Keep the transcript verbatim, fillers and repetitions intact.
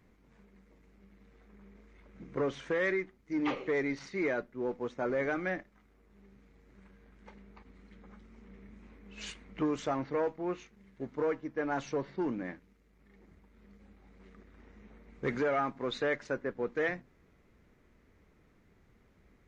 προσφέρει την υπηρεσία του, όπως τα λέγαμε, στους ανθρώπους που πρόκειται να σωθούνε. Δεν ξέρω αν προσέξατε ποτέ,